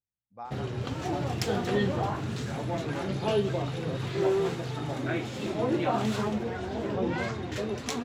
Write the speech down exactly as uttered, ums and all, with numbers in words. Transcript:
Barra.